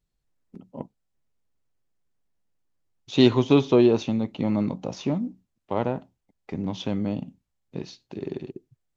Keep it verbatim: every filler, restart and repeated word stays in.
No. Sí, justo estoy haciendo aquí una anotación para que no se me, este,